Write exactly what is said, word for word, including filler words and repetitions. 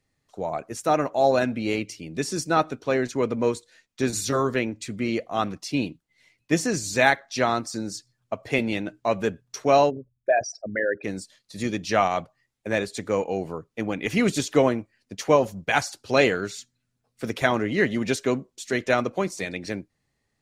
squad. It's not an all N B A team. This is not the players who are the most deserving to be on the team. This is Zach Johnson's opinion of the twelve best Americans to do the job, and that is to go over and win. If he was just going the twelve best players for the calendar year, you would just go straight down the point standings and